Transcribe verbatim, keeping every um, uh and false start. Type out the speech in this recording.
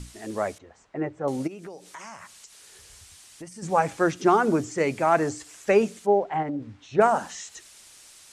and righteous. And it's a legal act. This is why First John would say God is faithful and just